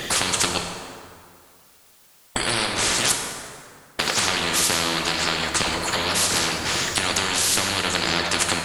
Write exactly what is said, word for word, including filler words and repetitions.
how you feel and then how you come across. And, you know, there is somewhat of an active